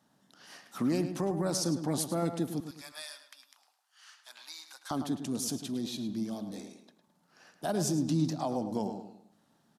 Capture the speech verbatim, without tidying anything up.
create progress and prosperity for the Ghanaian people, and lead the country to a situation beyond aid. That is indeed our goal.